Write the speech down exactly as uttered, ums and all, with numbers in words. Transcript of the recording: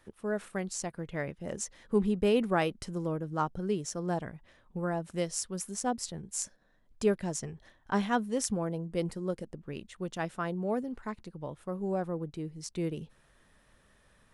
for a French secretary of his, whom he bade write to the Lord of La Palisse a letter, whereof this was the substance. Dear cousin, I have this morning been to look at the breach, which I find more than practicable for whoever would do his duty.